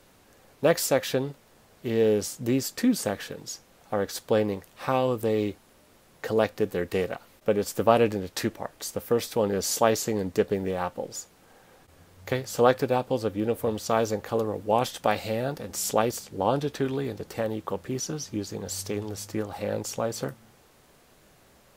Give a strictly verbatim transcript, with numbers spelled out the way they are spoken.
Next section is these two sections are explaining how they collected their data, but it's divided into two parts. The first one is slicing and dipping the apples. Okay, selected apples of uniform size and color are washed by hand and sliced longitudinally into ten equal pieces using a stainless steel hand slicer.